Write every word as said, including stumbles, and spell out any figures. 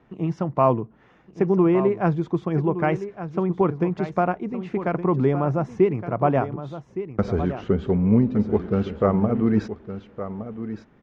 em São Paulo. Segundo ele, as discussões locais são importantes para identificar problemas a serem trabalhados. Essas discussões são muito importantes para amadurecer